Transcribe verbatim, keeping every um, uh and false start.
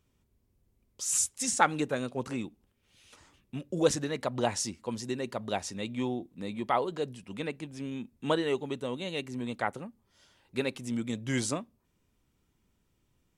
Si ça me geta rencontré yo. Ou c'est des nèg qui brassé, comme si des nèg qui brassé, nèg yo, nèg yo pas regret du tout. Gen nèg qui dit mandé nèg combien de temps, gen nèg qui dit yo gen quatre ans, gen nèg qui dit yo gen deux ans.